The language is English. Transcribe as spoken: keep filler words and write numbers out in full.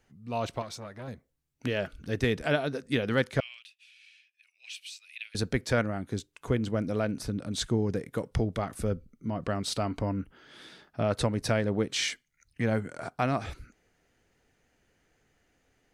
large parts of that game. Yeah, they did. And, uh, you know, the red card was, you know, it was a big turnaround because Quins went the length and, and scored. It got pulled back for Mike Brown's stamp on uh, Tommy Taylor, which, you know, and I,